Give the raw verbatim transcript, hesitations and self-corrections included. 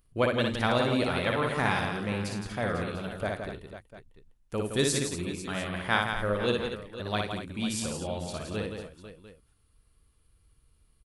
What mentality I ever had remains entirely unaffected, though physically I am half paralytic and likely to be so long as I live.